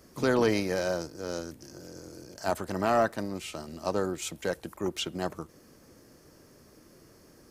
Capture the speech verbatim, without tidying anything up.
Clearly, uh, uh, African Americans and other subjected groups have never